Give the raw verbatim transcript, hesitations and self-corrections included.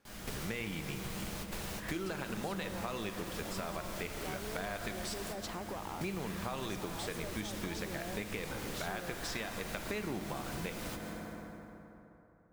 meininki. Kyllähän monet hallitukset saavat tehtyä päätöksiä. Minun hallitukseni pystyy sekä tekemään päätöksiä että perumaan ne.